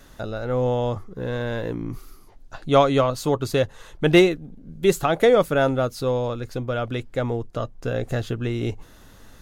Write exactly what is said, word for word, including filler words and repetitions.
Eller och eh, ja, ja, svårt att se. Men det, visst, han kan ju ha förändrats och liksom börja blicka mot att eh, kanske bli